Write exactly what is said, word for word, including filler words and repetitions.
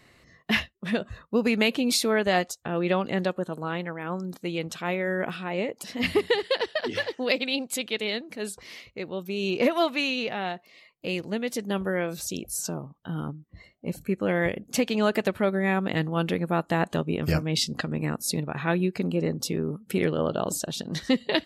we'll be making sure that uh, we don't end up with a line around the entire Hyatt yeah. waiting to get in, because it will be it will be uh, a limited number of seats. So um, if people are taking a look at the program and wondering about that, there'll be information yep. coming out soon about how you can get into Peter Liljedahl's session.